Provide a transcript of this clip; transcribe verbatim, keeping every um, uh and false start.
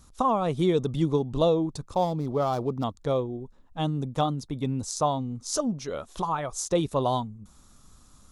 Far I hear the bugle blow to call me where I would not go, and the guns begin the song, "Soldier, fly or stay for long."